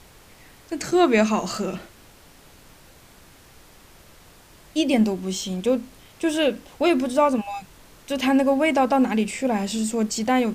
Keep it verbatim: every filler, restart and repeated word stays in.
这特别好喝，一点都不腥，就就是我也不知道怎么，就它那个味道到哪里去了，还是说鸡蛋有